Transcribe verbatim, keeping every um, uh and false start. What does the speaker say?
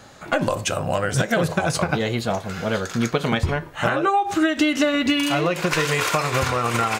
I love John Waters. That guy was awesome. Yeah, he's awesome. Whatever. Can you put some ice in there? Hello, pretty lady. I like that they made fun of him on uh,